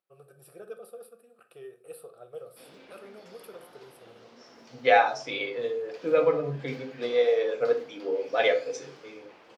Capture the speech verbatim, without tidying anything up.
No, no te- ni siquiera te pasó eso, tío, porque eso, al menos, sí arruinó mucho la experiencia, ¿verdad? Ya, sí, eh, estoy de acuerdo con que el gameplay es repetitivo varias veces. eh,